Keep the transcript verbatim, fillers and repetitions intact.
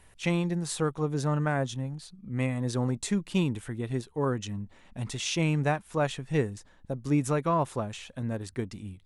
Chained in the circle of his own imaginings, man is only too keen to forget his origin and to shame that flesh of his that bleeds like all flesh and that is good to eat.